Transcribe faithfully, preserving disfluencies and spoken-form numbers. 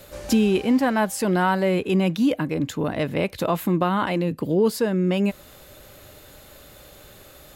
Die Internationale Energieagentur erwägt offenbar eine große Menge